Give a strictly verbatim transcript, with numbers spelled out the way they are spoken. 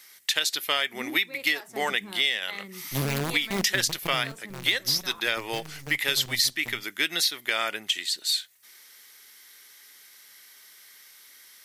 testified when we get born again, we testify against the devil because we speak of the goodness of God and Jesus.